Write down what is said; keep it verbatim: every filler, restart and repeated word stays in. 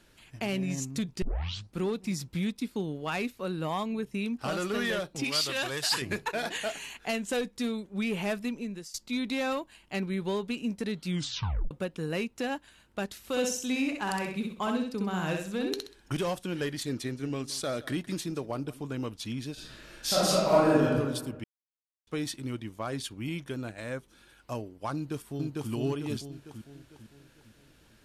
And he's today brought his beautiful wife along with him. Hallelujah. What a blessing. And so to, we have them in the studio, and we will be introduced a bit later. But firstly, I give honor to my husband. Good afternoon, ladies and gentlemen. Uh, greetings in the wonderful name of Jesus. Such an honor it is to be space in your device. We're going to have a wonderful, glorious...